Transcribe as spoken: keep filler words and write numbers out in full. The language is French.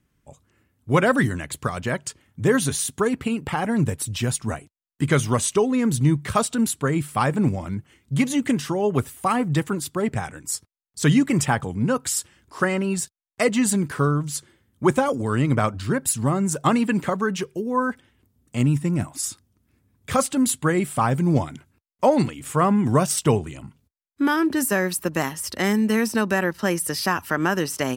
Whatever your next project, there's a spray paint pattern that's just right. Because Rust-Oleum's new Custom Spray five in one gives you control with five different spray patterns. So you can tackle nooks, crannies, edges, and curves without worrying about drips, runs, uneven coverage, or anything else. Custom Spray five in one. Only from Rust-Oleum. Mom deserves the best, and there's no better place to shop for Mother's Day